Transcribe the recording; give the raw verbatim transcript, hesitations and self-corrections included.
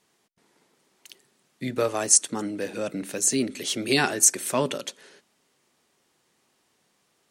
Überweist man Behörden versehentlich mehr als gefordert?